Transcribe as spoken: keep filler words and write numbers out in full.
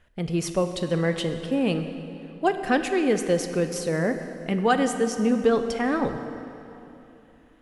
And he spoke to the merchant king, "What country is this, good sir, and what is this new-built town?"